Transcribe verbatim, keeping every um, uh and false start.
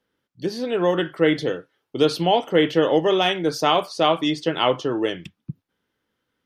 This is an eroded crater, with a small crater overlying the south-southeastern outer rim.